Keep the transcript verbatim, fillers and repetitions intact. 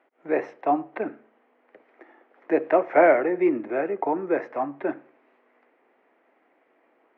Vesttante. Dette fæle vindværet kom vesttante.